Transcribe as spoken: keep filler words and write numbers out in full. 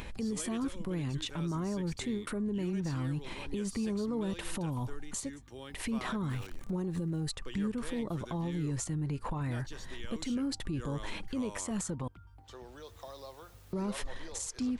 In the South Branch, a mile or two from the main valley, is the Illilouette Fall, six feet high, one of the most beautiful of all the Yosemite choir, but to most people, inaccessible. Rough, steep